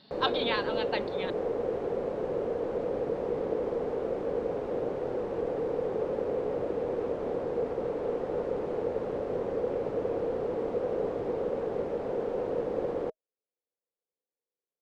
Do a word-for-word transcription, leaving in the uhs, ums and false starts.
เอากี่งานเอางานแต่งกี่งาน